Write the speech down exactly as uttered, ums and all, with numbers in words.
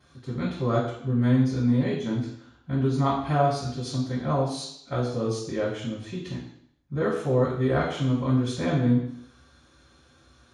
Active intellect remains in the agent and does not pass into something else, as does the action of heating. Therefore, the action of understanding